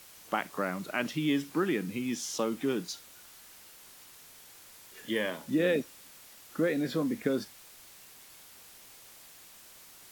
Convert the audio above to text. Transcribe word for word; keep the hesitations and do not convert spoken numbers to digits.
background, and he is brilliant. He is so good. Yeah. Yeah, great in this one because